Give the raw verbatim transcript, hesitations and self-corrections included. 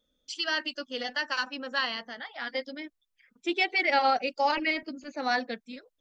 पिछली बार भी तो खेला था, काफी मजा आया था ना, याद है तुम्हें? ठीक है फिर, अ, एक और मैं तुमसे सवाल करती हूँ।